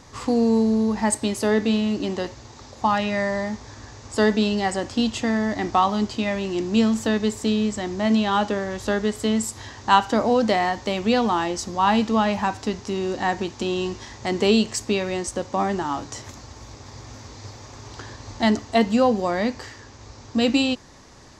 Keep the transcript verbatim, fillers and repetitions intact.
who has been serving in the choir, serving as a teacher, and volunteering in meal services and many other services. After all that, they realize, why do I have to do everything? And they experience the burnout. And at your work, maybe